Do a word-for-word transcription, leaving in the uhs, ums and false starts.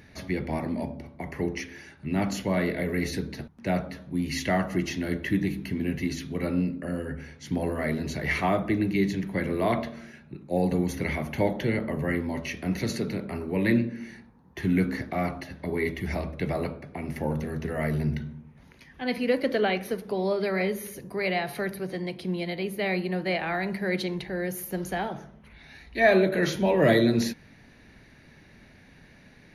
to be a bottom-up approach. And that's why I raised it that we start reaching out to the communities within our smaller islands. I have been engaging quite a lot. All those that I have talked to are very much interested and willing to look at a way to help develop and further their island. And if you look at the likes of Goal, there is great efforts within the communities there. You know, they are encouraging tourists themselves. Yeah, look, our smaller islands,